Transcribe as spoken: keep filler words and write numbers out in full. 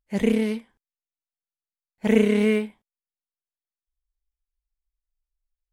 R, R.